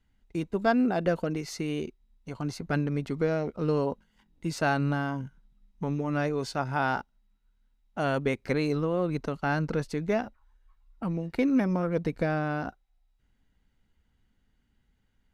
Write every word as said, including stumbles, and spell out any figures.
Itu kan ada kondisi ya kondisi pandemi juga, lo di sana memulai usaha uh, bakery lo gitu kan. Terus juga uh, mungkin memang ketika